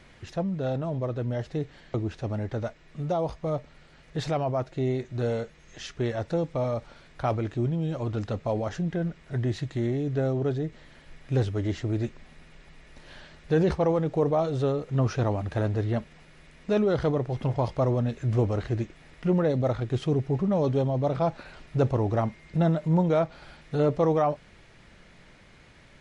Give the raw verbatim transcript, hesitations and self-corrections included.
شتم د نومبر د میاشتې وګشتمه نیټه ده دا وخت په اسلام آباد کې د شپې اته په کابل کې ونیوي او دلته په واشنگټن ډي سي کې د ورځې لس بجې شوې دي د دې خبرونه کوربه ز نو شروان کلندر یم د لوی خبر پښتونخوا خبرونه دوه برخې دي لومړی برخه کې سور پورټونه او دویمه برخه د پروګرام نن مونږه پروګرام